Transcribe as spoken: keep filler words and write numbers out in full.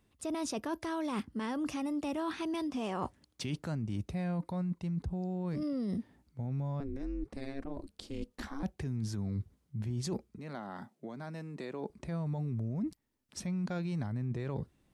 cho nên sẽ có câu là 마음 가는 대로 하면 돼요. Chỉ cần đi theo con tim thôi. Ừ. 뭐뭐는 대로 khi khá thường dùng. ví dụ như là 원하는 대로 theo mong muốn, 생각이 나는 대로